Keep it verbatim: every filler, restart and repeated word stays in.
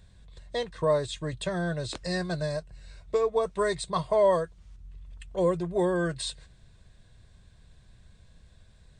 and Christ's return is imminent. But what breaks my heart are the words